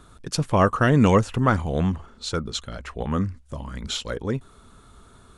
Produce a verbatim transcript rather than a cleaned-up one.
"It's a far cry north to my home," said the Scotch woman, thawing slightly.